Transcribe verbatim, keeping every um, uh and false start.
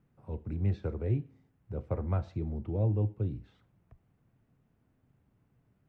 el primer servei de farmàcia mutual del país.